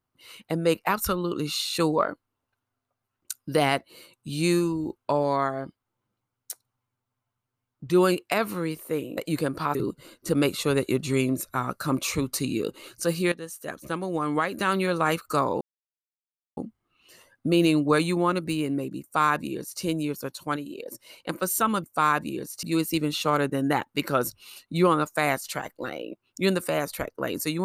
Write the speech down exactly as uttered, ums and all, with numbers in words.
and make absolutely sure that you are doing everything that you can possibly do to make sure that your dreams uh, come true to you. So here are the steps. Number one, write down your life goal, meaning where you want to be in maybe five years, ten years, or twenty years. And for some of five years, to you, it's even shorter than that because you're on the fast track lane. You're in the fast track lane. So you